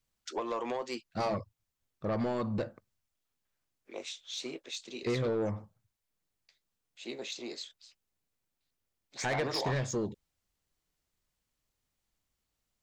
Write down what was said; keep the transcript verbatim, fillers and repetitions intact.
ولا رمادي؟ اه رماد. ماشي، شيء بشتريه ايه اسود. هو؟ شيء بشتريه اسود، حاجة بستعمله بتشتريها احمر. سودا.